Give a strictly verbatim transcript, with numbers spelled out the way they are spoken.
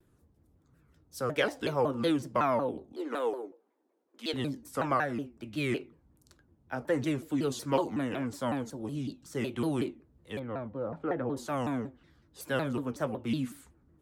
So I guess the whole news about, you know, getting somebody to get, I think Jay Fuyo Smoke Man on the song, so when he said do it, you know, but I feel like the whole song stems with a type of beef